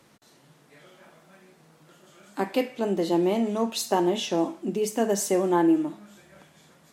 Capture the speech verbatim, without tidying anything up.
Aquest plantejament no obstant això dista de ser unànime.